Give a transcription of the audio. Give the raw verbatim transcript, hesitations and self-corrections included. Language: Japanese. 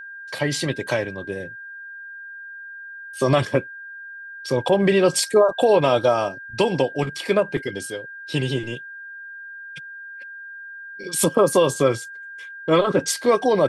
買い占めて帰るので、そう、なんか、そのコンビニのちくわコーナーがどんどん大きくなっていくんですよ。日に日に。そうそうそうです。なんかちくわコーナー